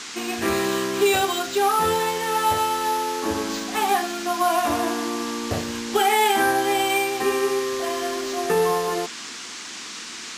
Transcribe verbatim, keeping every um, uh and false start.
You will join us and the world will live as one.